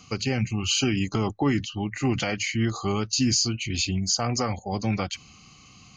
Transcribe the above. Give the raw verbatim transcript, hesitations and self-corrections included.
的建筑是一个贵族住宅区和祭司举行丧葬活动的。